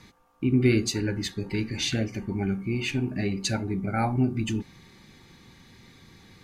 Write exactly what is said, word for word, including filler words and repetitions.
Invece la discoteca scelta come location è il Charlie Brown di Giuliano.